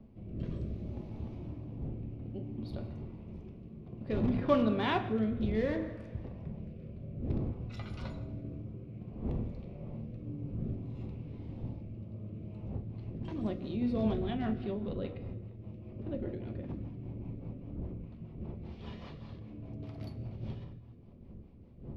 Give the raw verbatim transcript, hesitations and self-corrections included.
Oh, I'm stuck. Okay, let me go in the map room here. I don't like to use all my lantern fuel, but like, I feel like we're doing okay.